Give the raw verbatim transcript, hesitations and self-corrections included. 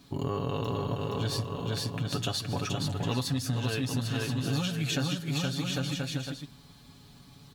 Uh, že si, že si túto časť počul, lebo si myslím, lebo si myslím, že zo všetkých časí,